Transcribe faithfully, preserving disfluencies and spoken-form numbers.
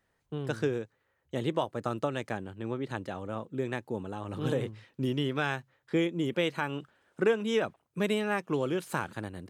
ก็คืออย่างที่บอกไปตอนต้นรายการเนาะนึกว่าพี่ทันจะเอาเรื่องน่ากลัวมาเล่าเราก็เลยหนีหนีมาคือหนีไปทางเรื่องที่แบบไม่ได้น่ากลัวเลือดสาดขนาดนั้น